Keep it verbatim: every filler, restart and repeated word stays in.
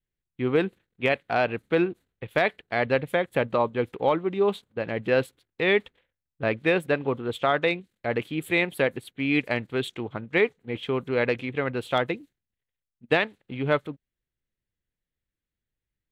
You will get a ripple effect. Add that effect, set the object to all videos, then adjust it like this. Then go to the starting, add a keyframe, set speed and twist to one hundred. Make sure to add a keyframe at the starting. Then you have to